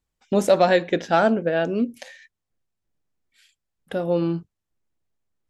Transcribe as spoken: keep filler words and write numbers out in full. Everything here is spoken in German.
Muss aber halt getan werden. Darum.